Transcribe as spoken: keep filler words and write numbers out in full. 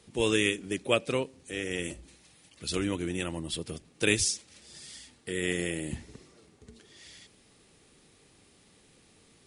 grupo de, de cuatro, eh, resolvimos que viniéramos nosotros tres. Eh,